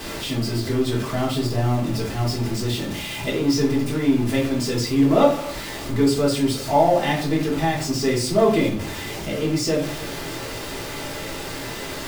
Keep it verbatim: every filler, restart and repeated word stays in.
Says Gozer crouches down into pouncing position. At eighty-seven fifty-three, Venkman says heat 'em up. The Ghostbusters all activate their packs and say smoking. At eighty-seven